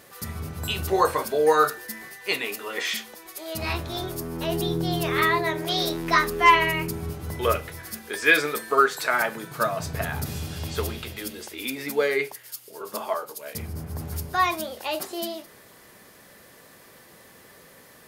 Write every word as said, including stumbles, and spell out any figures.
Y por favor, in English. Anything out of me, Gopher. Look, this isn't the first time we've crossed paths, so we can do this the easy way or the hard way. Funny, I see.